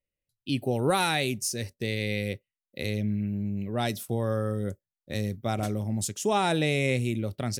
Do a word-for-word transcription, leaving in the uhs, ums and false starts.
equal rights, este, um, rights for, eh, para los homosexuales y los trans,